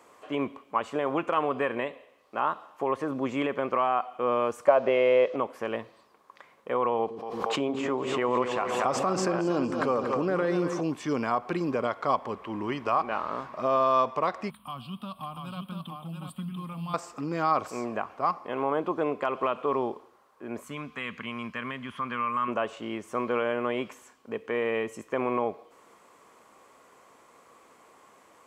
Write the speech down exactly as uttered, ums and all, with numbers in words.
timp mașinile ultramoderne, da, folosesc bujiile pentru a uh, scade noxele. Euro cinci și Euro șase. Asta însemnând că punerea în funcțiune, aprinderea capătului, da, da. Uh, practic ajută arderea ajută pentru arderea combustibilul rămas nears. Da. Da? În momentul când calculatorul simte prin intermediul sondelor lambda și sondelor N O X de pe sistemul nou